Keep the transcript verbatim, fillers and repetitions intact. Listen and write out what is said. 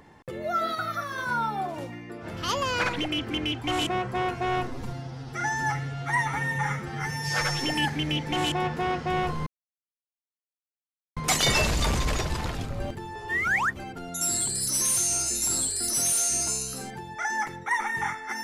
Whoa! Hello!